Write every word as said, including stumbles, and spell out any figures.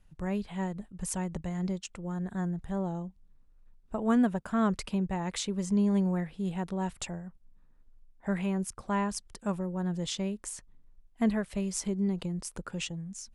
bright head beside the bandaged one on the pillow. But when the Vicomte came back, she was kneeling where he had left her, her hands clasped over one of the shakes, and her face hidden against the cushions.